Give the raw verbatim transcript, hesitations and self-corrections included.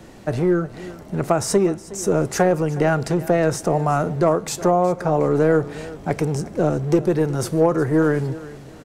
Right here, and if I see it uh, traveling down too fast on my dark straw color there, I can uh, dip it in this water here and